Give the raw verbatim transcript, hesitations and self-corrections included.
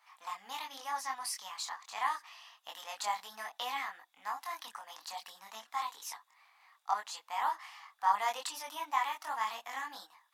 la meravigliosa moschea Shah Cheragh ed il giardino Eram, noto anche come il giardino del paradiso. Oggi però Paolo ha deciso di andare a trovare Ramin,